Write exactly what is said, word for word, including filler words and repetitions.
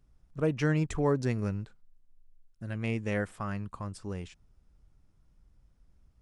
But I journeyed towards England, and I may there find consolation.